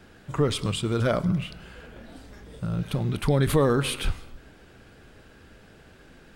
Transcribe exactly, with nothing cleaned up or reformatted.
Christmas if it happens. Uh, it's on the twenty-first.